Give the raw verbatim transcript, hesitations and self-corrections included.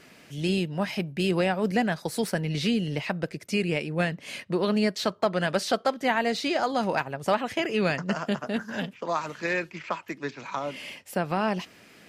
لمحبي ويعود لنا خصوصا الجيل اللي حبك كتير يا إيوان بأغنية شطبنا. بس شطبتي على شيء الله أعلم. صباح الخير إيوان. صباح الخير، كيف صحتك؟ ماشي الحال؟ صباح